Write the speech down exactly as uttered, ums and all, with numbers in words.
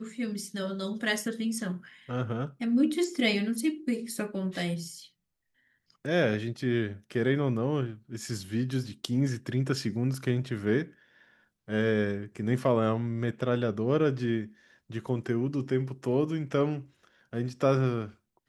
o filme, senão eu não presto atenção. Aham. É muito estranho, eu não sei por que que isso acontece. É, a gente, querendo ou não, esses vídeos de quinze, trinta segundos que a gente vê, é, que nem fala, é uma metralhadora de, de conteúdo o tempo todo, então a gente tá